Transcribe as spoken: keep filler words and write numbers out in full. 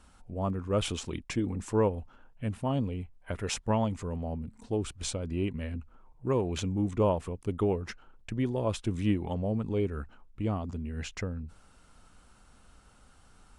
wandered restlessly to and fro, and finally, after sprawling for a moment close beside the ape-man, rose and moved off up the gorge to be lost to view a moment later beyond the nearest turn.